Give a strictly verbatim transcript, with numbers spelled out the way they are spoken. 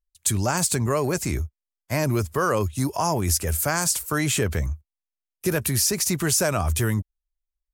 to last and grow with you. And with Burrow, you always get fast, free shipping. Get up to sixty percent off during